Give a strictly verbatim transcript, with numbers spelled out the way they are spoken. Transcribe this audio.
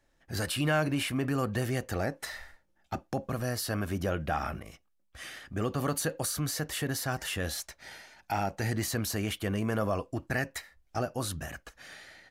Začíná, když mi bylo devět let a poprvé jsem viděl Dány. Bylo to v roce osm set šedesát šest a tehdy jsem se ještě nejmenoval Uhtred, ale Osbert.